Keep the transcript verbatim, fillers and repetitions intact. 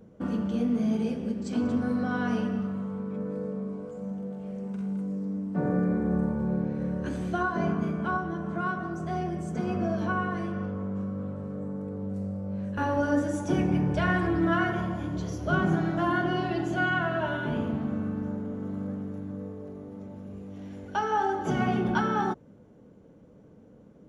Thinking that it would change my mind. I thought that all my problems, they would stay behind. I was a stick of dynamite and it just was a matter of time. All day, all